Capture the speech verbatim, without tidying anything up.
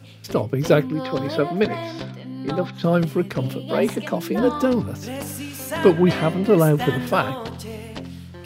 Stop exactly twenty-seven minutes. Enough time for a comfort break, a coffee and a donut. But we haven't allowed for the fact